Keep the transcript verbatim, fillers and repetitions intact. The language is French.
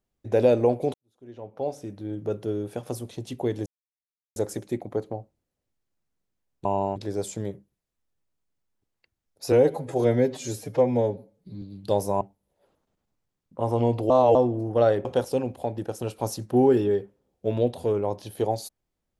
d'aller à l'encontre de ce que les gens pensent et de, bah, de faire face aux critiques quoi, et de les accepter complètement, de les assumer. C'est vrai qu'on pourrait mettre, je sais pas moi, dans un, dans un endroit où voilà, il n'y a pas personne, on prend des personnages principaux et on montre leurs différences.